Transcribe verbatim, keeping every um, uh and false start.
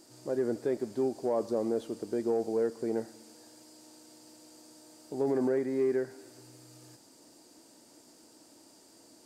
Might even think of dual quads on this with the big oval air cleaner. Aluminum radiator.